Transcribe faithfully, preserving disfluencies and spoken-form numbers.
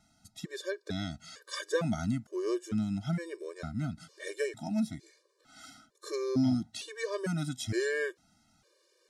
티비 살 때 가장 많이 보여주는 화면이 뭐냐면 배경이 검은색이에요. 그 티비 화면에서 제일